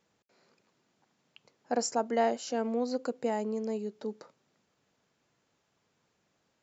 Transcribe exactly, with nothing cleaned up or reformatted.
расслабляющая музыка пианино ютуб